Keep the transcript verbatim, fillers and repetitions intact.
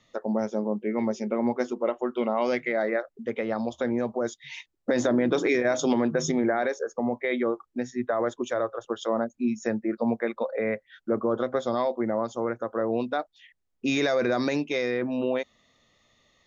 esta conversación contigo. Me siento como que súper afortunado de que, haya, de que hayamos tenido pues pensamientos e ideas sumamente similares. Es como que yo necesitaba escuchar a otras personas y sentir como que el, eh, lo que otras personas opinaban sobre esta pregunta. Y la verdad me quedé muy